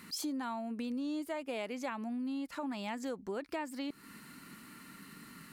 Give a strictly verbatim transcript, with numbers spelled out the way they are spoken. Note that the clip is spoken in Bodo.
चीनआव बेनि जायगायारि जामुंनि थावनाया जोबोद गाज्रि।